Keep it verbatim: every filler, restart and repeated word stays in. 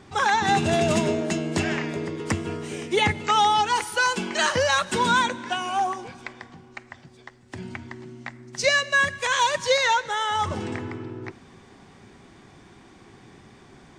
Y el corazón tras la puerta llama, llama.